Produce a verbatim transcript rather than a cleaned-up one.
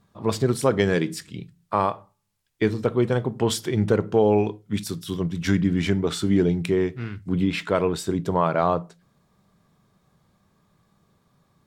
vlastně docela generický. A je to takový ten jako post-Interpol, víš co, jsou tam ty Joy Division basové linky, hmm. budíš, Karl Veselý to má rád.